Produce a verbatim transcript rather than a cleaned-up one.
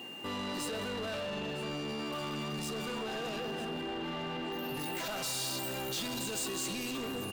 It's everywhere. It's everywhere. Because Jesus is here.